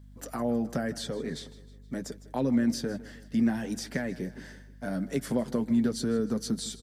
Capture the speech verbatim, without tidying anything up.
het altijd zo is. Met alle mensen die naar iets kijken. Um, ik verwacht ook niet dat ze, dat ze het